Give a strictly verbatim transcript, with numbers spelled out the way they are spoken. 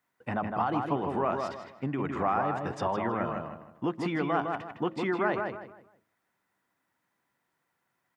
and a body full of rust into a drive that's all your own. Look to your left, look to your right.